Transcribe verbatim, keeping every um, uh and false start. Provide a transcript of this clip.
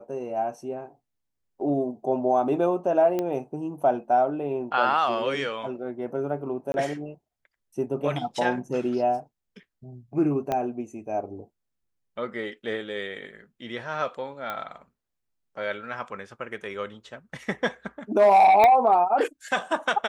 de Asia. Uh, como a mí me gusta el anime, esto es infaltable en Ah, cualquier, obvio. cualquier persona que le guste el anime. Siento que Japón Oni-chan. sería brutal visitarlo. Ok, le, le irías a Japón a pagarle a una japonesa para que te diga Oni-chan. No, Mar.